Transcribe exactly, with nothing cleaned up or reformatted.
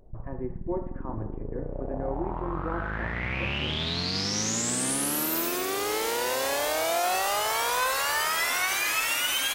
as a sports commentator for the Norwegian Broadcasting.